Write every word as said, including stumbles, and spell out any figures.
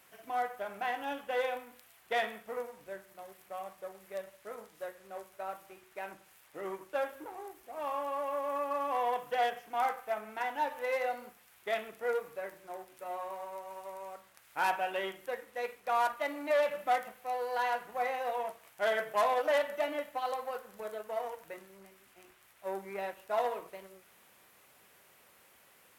Smart a man as them can prove there's no God. Oh yes, prove there's no God. He can prove there's no God. As smart a man as him can prove there's no God. I believe there's a God and is merciful as well. Her boy lived and his followers would have all been, oh yes, all been